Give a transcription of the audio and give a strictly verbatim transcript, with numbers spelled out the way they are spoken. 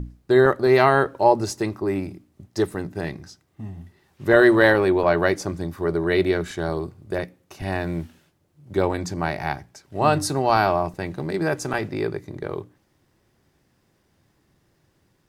They're, they are all distinctly different things. Mm. Very rarely will I write something for the radio show that can go into my act. Once mm. in a while I'll think, oh, maybe that's an idea that can go.